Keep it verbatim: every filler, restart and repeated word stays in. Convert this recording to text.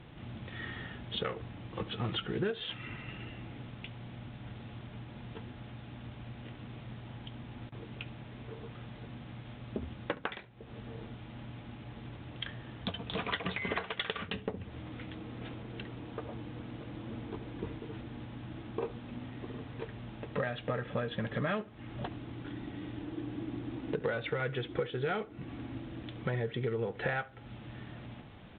So let's unscrew this. Brass butterfly is going to come out. The brass rod just pushes out. Might have to give it a little tap.